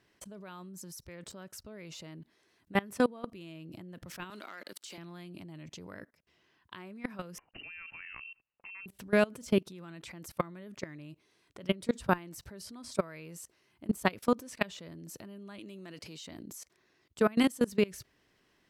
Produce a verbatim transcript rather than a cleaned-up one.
to the realms of spiritual exploration, mental well-being, and the profound art of channeling and energy work. I am your host. I'm thrilled to take you on a transformative journey that intertwines personal stories, insightful discussions, and enlightening meditations. Join us as we explore